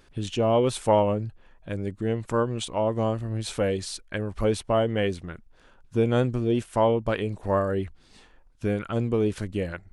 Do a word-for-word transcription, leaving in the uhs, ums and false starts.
His jaw was fallen, and the grim firmness all gone from his face, and replaced by amazement, then unbelief followed by inquiry, then unbelief again.